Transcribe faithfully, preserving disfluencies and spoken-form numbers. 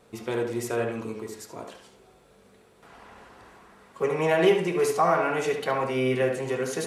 Spero di restare a lungo in questa squadra. Con i miei allievi di quest'anno noi cerchiamo di raggiungere lo stesso